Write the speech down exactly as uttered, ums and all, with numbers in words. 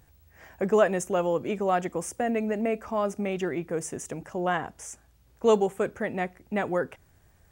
a gluttonous level of ecological spending that may cause major ecosystem collapse. Global Footprint ne- Network